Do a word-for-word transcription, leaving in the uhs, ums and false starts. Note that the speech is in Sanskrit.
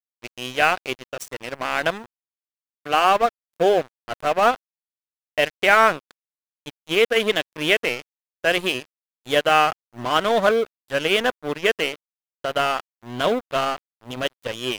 विनीया इति तस्य निर्माणं प्लावकोम् अथवा एर्ट्याङ्क् इत्येतैः न क्रियते तर्हि यदा मानोहल् जलेन पूर्यते तदा नौका निमज्जयेत्।